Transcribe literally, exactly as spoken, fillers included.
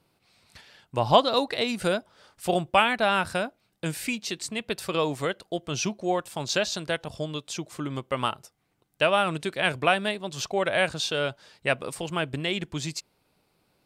We hadden ook even voor een paar dagen een featured snippet veroverd op een zoekwoord van zesendertighonderd zoekvolume per maand. Daar waren we natuurlijk erg blij mee, want we scoorden ergens, uh, ja, volgens mij beneden positie